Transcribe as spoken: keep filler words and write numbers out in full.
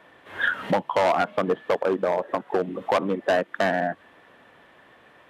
បង្កអសន្តិសុខអីដល់សង្គមគាត់មានតែការ